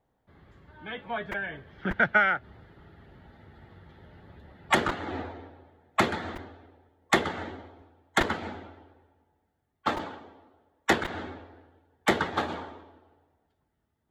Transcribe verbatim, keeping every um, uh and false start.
Make my day.